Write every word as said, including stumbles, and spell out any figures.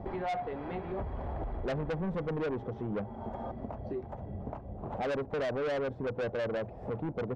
En medio. La situación se pondría viscosilla. Sí. A ver, espera, voy a ver si lo puedo traer de aquí porque